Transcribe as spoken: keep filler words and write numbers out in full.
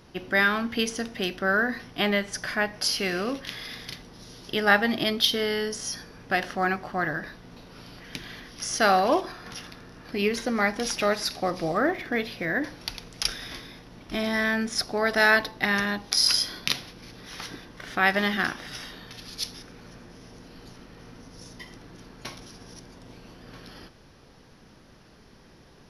a brown piece of paper, and it's cut to eleven inches by four and a quarter. So we use the Martha Stewart scoreboard right here and score that at five and a half.